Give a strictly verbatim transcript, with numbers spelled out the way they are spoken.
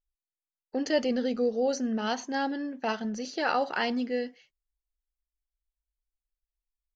Unter den rigorosen Maßnahmen waren sicher auch einige